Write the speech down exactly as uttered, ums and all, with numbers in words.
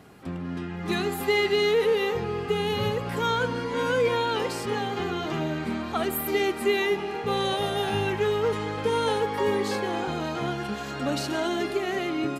Gözlerimde kanlı yaşlar, hasretin bağrımda kışlar, başa geldi.